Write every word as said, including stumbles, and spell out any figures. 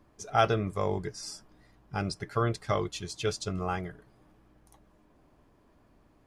is Adam Voges and the current coach is Justin Langer.